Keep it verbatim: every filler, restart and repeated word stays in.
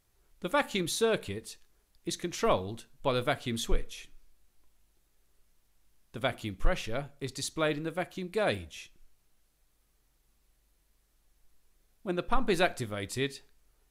The vacuum circuit is controlled by the vacuum switch. The vacuum pressure is displayed in the vacuum gauge. When the pump is activated,